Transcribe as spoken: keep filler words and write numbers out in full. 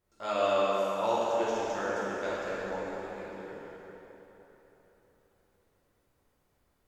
Of all the twists and turns, we've got to take them one week to get through.